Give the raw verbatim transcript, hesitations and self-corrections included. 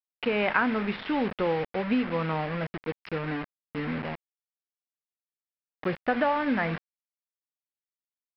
che hanno vissuto o vivono una situazione simile. Questa donna